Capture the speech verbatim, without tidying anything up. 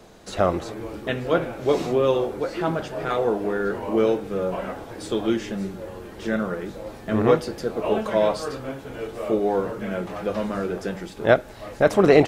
homes. And what what will what how much power where will the solution generate, and mm-hmm. what's a typical cost for you know the homeowner that's interested? Yep, that's one of the